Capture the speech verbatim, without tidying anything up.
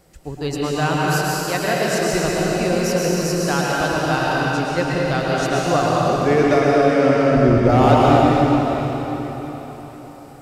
Por dois mandatos e agradeceu pela confiança depositada para o cargo de deputado estadual.